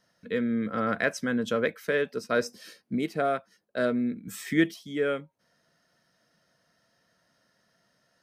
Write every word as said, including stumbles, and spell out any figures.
im äh, Ads Manager wegfällt. Das heißt, Meta ähm, führt hier